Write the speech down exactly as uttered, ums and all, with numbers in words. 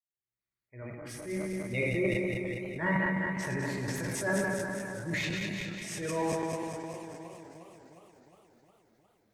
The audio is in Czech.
Jenom prsty, někdy, ne, především srdcem, duší, silou.